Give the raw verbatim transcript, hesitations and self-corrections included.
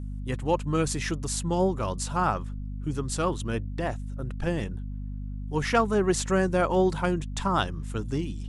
Yet what mercy should the small gods have, who themselves made death and pain? Or shall they restrain their old hound Time for thee?